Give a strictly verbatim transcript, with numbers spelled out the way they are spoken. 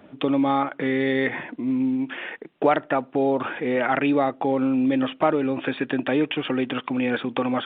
autónoma eh, cuarta por eh, arriba con menos paro, el once coma setenta y ocho, solo hay tres comunidades autónomas